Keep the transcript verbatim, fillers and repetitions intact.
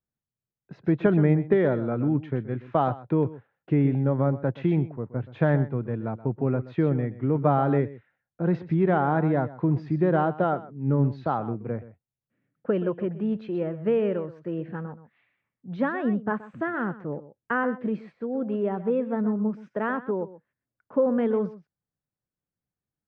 specialmente alla luce del fatto che il novantacinque per cento della popolazione globale respira aria considerata non salubre. Quello che dici è vero, Stefano. Già in passato altri studi avevano mostrato come lo